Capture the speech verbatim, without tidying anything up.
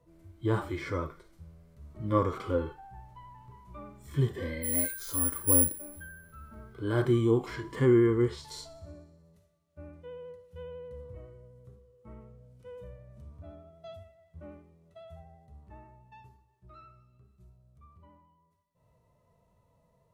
Yaffy shrugged. Not a clue. Flippin' X I'd win. Bloody Yorkshire terrorists.